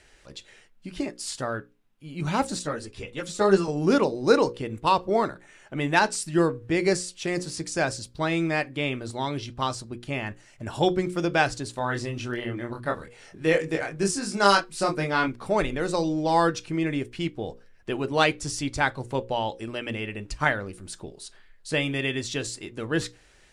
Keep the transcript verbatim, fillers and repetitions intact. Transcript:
You can't start. You have to start as a kid. You have to start as a little, little kid in Pop Warner. I mean, that's your biggest chance of success, is playing that game as long as you possibly can and hoping for the best as far as injury and recovery. There, there, this is not something I'm coining. There's a large community of people that would like to see tackle football eliminated entirely from schools, saying that it is just the risk.